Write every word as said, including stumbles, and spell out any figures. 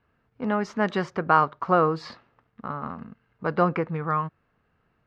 You know, it's not just about clothes, um, but don't get me wrong.